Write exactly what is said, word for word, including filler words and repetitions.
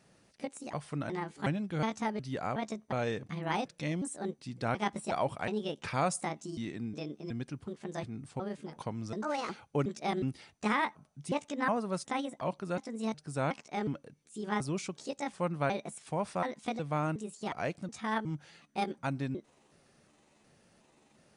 kürzlich auch von einer Freundin gehört habe, die arbeitet bei, bei Riot Games und die da gab es ja auch einige Caster, die in den, in den Mittelpunkt von solchen Vorwürfen gekommen sind. Oh ja. Und, und ähm, da, sie hat genau so was Gleiches auch gesagt und sie hat gesagt, ähm, sie war so schockiert davon, weil es Vorfälle waren, die sich ereignet haben ähm, an den